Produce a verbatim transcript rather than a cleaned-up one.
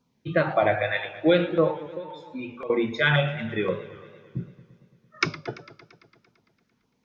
para Canal Encuentro, Fox y Discovery Channel, entre otros.